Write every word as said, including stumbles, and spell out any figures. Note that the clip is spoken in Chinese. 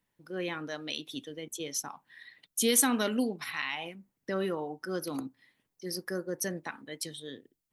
各样的媒体都在介绍，街上的路牌都有各种，就是各个政党的，就是